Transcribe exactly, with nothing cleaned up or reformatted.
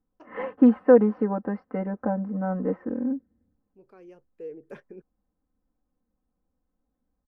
ひっそり仕事してる感じなんです。向かい合ってみたいな。